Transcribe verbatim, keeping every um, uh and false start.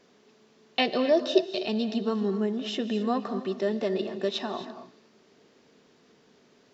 An older kid at any given moment should be more competent than a younger child